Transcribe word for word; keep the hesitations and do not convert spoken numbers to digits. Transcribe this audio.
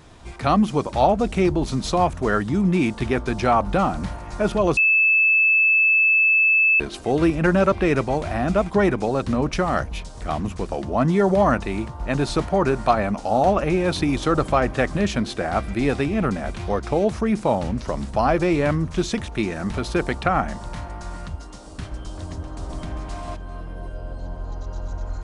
Comes with all the cables and software you need to get the job done, as well as is fully internet updatable and upgradable at no charge. Comes with a one-year warranty and is supported by an all A S E certified technician staff via the internet or toll-free phone from five A M to six P M Pacific Time.